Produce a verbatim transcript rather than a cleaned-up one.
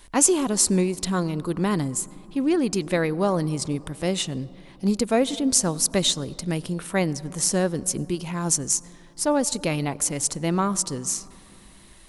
As he had a smooth tongue and good manners, he really did very well in his new profession, and he devoted himself specially to making friends with the servants in big houses, so as to gain access to their masters.